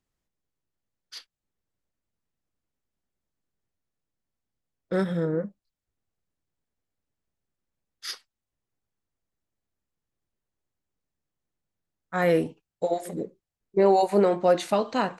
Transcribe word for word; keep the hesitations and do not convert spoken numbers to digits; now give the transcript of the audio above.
Aham. Ai, ovo. Meu ovo não pode faltar,